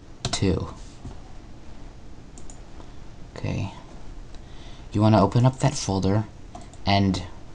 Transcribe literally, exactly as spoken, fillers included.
two. Okay. You want to open up that folder and